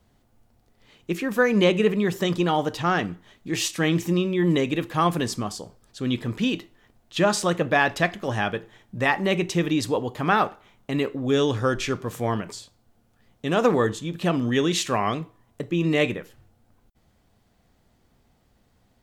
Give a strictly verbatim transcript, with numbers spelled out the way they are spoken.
If you're very negative and you're thinking all the time, you're strengthening your negative confidence muscle. So when you compete, just like a bad technical habit, that negativity is what will come out, and it will hurt your performance. In other words, you become really strong at being negative.